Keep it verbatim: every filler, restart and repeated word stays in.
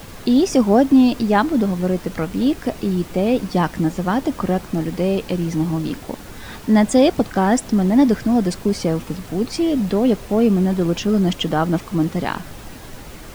І сьогодні я буду говорити про вік і те, як називати коректно людей різного віку. На цей подкаст мене надихнула дискусія у Фейсбуці, до якої мене долучили нещодавно в коментарях.